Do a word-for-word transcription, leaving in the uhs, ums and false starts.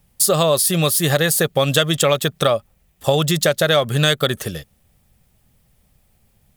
ଉଣେଇଶ ଶହ ଅଶୀ ମସିହାରେ ସେ ପଞ୍ଜାବୀ ଚଳଚ୍ଚିତ୍ର 'ଫୌଜୀ ଚାଚା'ରେ ଅଭିନୟ କରିଥିଲେ ।